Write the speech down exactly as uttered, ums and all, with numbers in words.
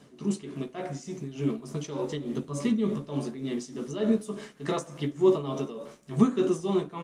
Вот русских мы так действительно живем. Мы сначала тянем до последнего, потом загоняем себя в задницу. Как раз таки вот она, вот это выход из зоны комфорта.